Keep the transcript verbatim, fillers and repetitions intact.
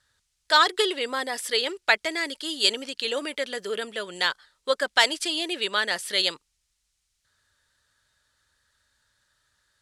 కార్గిల్ విమానాశ్రయం పట్టణానికి ఎనిమిది కిలోమీటర్ల దూరంలో ఉన్న ఒక పనిచేయని విమానాశ్రయం.